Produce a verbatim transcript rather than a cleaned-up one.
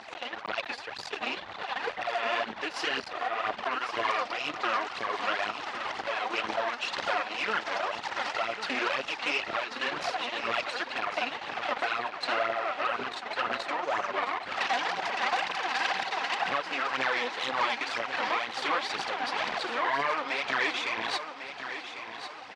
Lancaster City. And this is uh, part of our rainbow program that we launched about a year ago uh, to educate residents in Lancaster County about uh, urban stormwater work. Plus the urban areas in Lancaster combined sewer systems. So there are major issues